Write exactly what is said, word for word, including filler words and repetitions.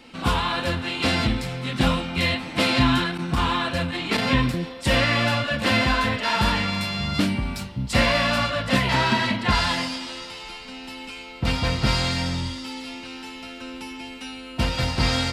Part of the union, you don't get me, I'm part of the union till the day I die, till the day I die.